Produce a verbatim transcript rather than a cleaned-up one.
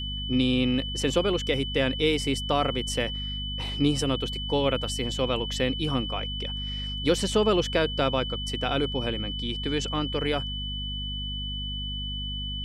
niin sen sovelluskehittäjän ei siis tarvitse niin sanotusti koodata siihen sovellukseen ihan kaikkea. Jos se sovellus käyttää vaikka sitä älypuhelimen kiihtyvyysanturia,